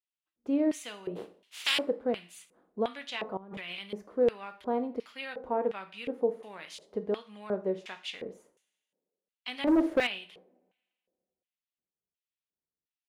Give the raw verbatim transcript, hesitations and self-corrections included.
Dear Zoe, the prince, Lumberjack Andre and his crew are planning to clear a part of our beautiful forest to build more of their structures. And I'm afraid